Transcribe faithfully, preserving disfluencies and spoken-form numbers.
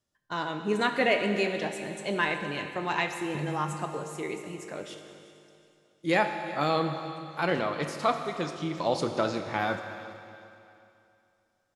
Um, he's not good at in-game adjustments, in my opinion, from what I've seen in the last couple of series that he's coached. Yeah, um, I don't know. It's tough because Keefe also doesn't have